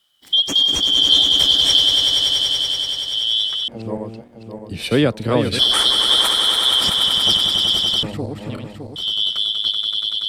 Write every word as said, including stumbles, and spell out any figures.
И все, я отыграл.